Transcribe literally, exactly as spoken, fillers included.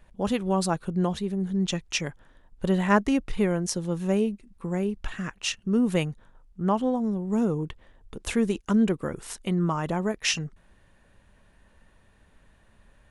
What it was I could not even conjecture, but it had the appearance of a vague grey patch moving, not along the road, but through the undergrowth in my direction.